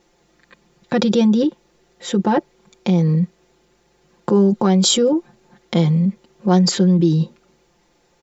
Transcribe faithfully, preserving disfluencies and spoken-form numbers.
Kadidiendi, Subhat, and Goh Guan Siew, and Wan Soon Bee.